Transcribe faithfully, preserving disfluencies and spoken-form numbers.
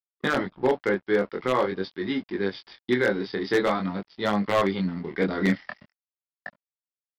Enamikku koopiaid püüab ta kraavidest või liikidest, kirjades ei sega nad Jaan Kraavi hinnangul kedagi.